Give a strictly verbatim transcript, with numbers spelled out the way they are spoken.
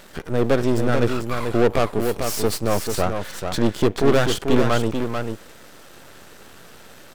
najbardziej znanych chłopaków z Sosnowca, czyli Kiepura, Szpilman i